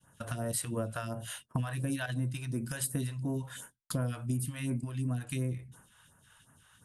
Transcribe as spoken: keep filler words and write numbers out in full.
था, ऐसे हुआ था। हमारे कई राजनीतिक दिग्गज थे जिनको क बीच में गोली मार के